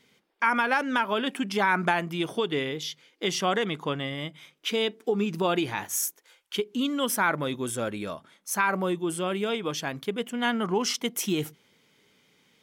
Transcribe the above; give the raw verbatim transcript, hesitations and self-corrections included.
عملاً مقاله تو جمع‌بندی خودش اشاره میکنه که امیدواری هست که این نوع سرمایه‌گذاری‌ها سرمایه‌گذاری‌هایی باشن که بتونن رشد تی اف